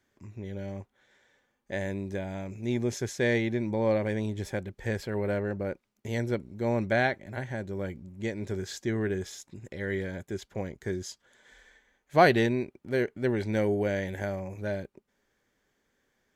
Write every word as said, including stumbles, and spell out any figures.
you know. And uh, needless to say, he didn't blow it up. I think he just had to piss or whatever. But he ends up going back, and I had to, like, get into the stewardess area at this point. Because if I didn't, there there was no way in hell that